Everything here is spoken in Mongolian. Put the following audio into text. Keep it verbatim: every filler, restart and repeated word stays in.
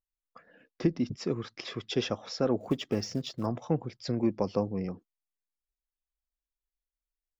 Тэд эцсээ хүртэл шүчээ шавхсаар үхэж байсан ч номхон хүлцэнгүй болоогүй юм.